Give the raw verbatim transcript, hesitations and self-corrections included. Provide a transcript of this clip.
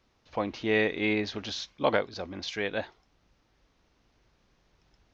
point here is we'll just log out as administrator.